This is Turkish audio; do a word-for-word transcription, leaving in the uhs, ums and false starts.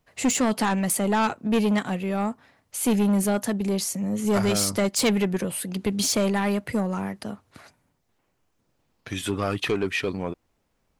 Şu şu otel mesela birini arıyor, C V'nizi atabilirsiniz ya da Aha. işte çeviri bürosu gibi bir şeyler yapıyorlardı. Bizde daha hiç öyle bir şey olmadı.